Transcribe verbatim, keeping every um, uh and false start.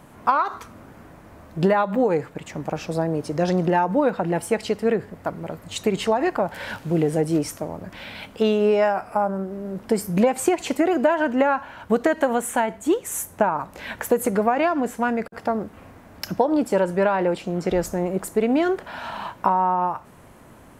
ад для обоих, причем, прошу заметить, даже не для обоих, а для всех четверых. Там четыре человека были задействованы. И, э, то есть для всех четверых, даже для вот этого садиста, кстати говоря, мы с вами как-то, помните, разбирали очень интересный эксперимент, а,